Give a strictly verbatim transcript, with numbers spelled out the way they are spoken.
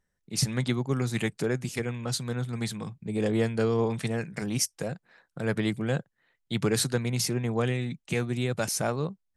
Y si no me equivoco, los directores dijeron más o menos lo mismo, de que le habían dado un final realista a la película, y por eso también hicieron igual el qué habría pasado